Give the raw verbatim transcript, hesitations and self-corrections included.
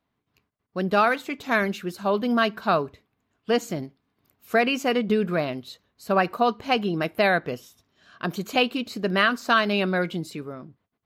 When Doris returned, she was holding my coat. "Listen, Freddie's at a dude ranch, so I called Peggy, my therapist. I'm to take you to the Mount Sinai emergency room.